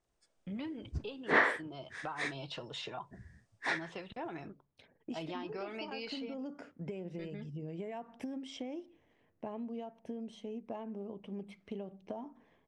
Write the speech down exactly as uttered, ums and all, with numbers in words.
en iyisini vermeye çalışıyor. Anlatabiliyor muyum? İşte Yani burada görmediği şey. farkındalık Hı devreye hı, giriyor. Ya yaptığım şey, ben bu yaptığım şeyi ben böyle otomatik pilotta